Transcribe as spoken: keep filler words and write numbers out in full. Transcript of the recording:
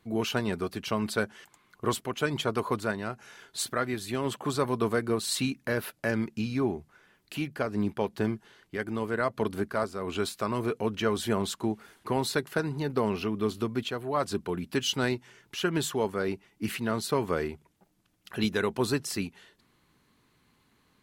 Głoszenie dotyczące rozpoczęcia dochodzenia w sprawie Związku Zawodowego C F M E U. Kilka dni po tym, jak nowy raport wykazał, że stanowy oddział związku konsekwentnie dążył do zdobycia władzy politycznej, przemysłowej i finansowej. Lider opozycji